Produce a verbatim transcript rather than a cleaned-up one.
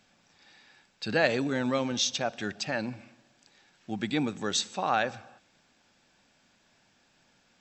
Today, we're in Romans chapter ten. We'll begin with verse five.